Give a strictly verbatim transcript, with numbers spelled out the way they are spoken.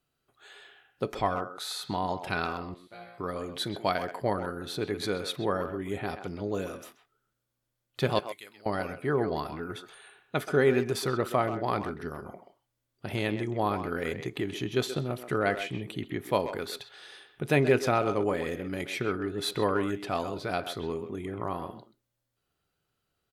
The parks, small towns, back roads, and quiet corners that exist wherever you happen to live. To help you get more out of your wanders, I've created the Certified Wander Journal, a handy wander aid that gives you just enough direction to keep you focused, but then gets out of the way to make sure the story you tell is absolutely your own.